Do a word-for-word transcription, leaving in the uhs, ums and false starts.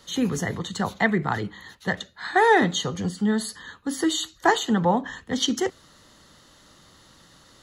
She was able to tell everybody that her children's nurse was so fashionable that she did